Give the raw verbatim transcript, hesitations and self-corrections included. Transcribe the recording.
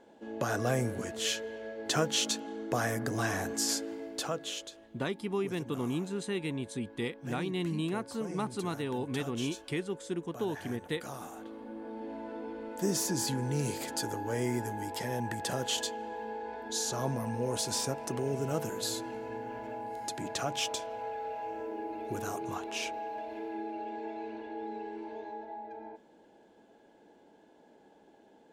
by language, touched by a glance, touched. 大規模イベントの人数制限について来年にがつ末までをめどに継続することを決めて、This is unique to the way that we can be touched. Some are more susceptible than others to be touched without much.